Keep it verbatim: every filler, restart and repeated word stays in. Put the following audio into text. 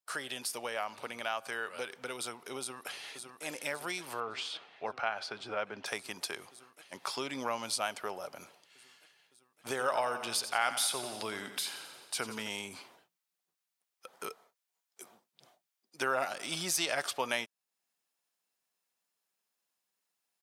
credence the way I'm putting it out there, right. but but it was a it was a, it was a in every verse or passage that I've been taken to, including Romans nine through eleven, there are just absolute, to me, uh, there are easy explanations